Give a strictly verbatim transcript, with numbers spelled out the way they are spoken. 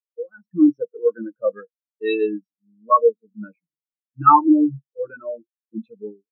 The last concept that we're going to cover is levels of measurement. Nominal, ordinal, interval,